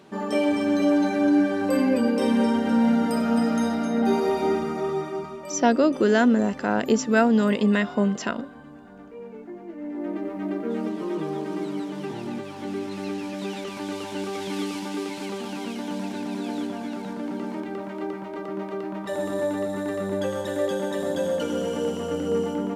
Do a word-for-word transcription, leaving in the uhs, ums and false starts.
Sago Gula Melaka is well known in my hometown.